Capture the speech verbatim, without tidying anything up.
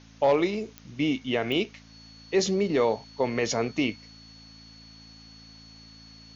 Oli, vi i amic, és millor com més antic.